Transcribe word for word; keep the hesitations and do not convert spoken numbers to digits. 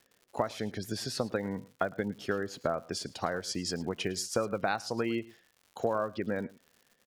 question, because this is something I've been curious about this entire season, which is, so the Vasily core argument